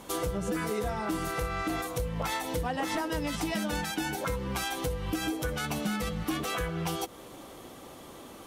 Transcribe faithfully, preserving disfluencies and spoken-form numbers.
No sé qué dirá. Para la llama en el cielo.